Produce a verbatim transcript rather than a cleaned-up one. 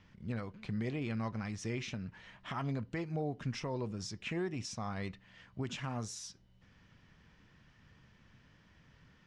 you know, committee and organization having a bit more control of the security side, which has